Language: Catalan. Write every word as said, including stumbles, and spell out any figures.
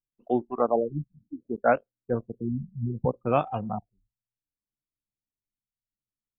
la cultura de la nostra societat i el que tenim no pot quedar al marge.